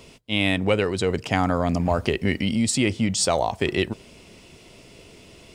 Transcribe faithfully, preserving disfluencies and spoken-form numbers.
and whether it was over the counter or on the market, you, you see a huge sell-off. It, it